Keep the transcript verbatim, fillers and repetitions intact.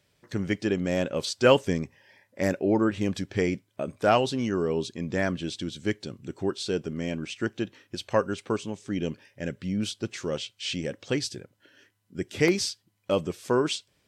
convicted a man of stealthing and ordered him to pay a thousand euros in damages to his victim. The court said the man restricted his partner's personal freedom and abused the trust she had placed in him. The case of the first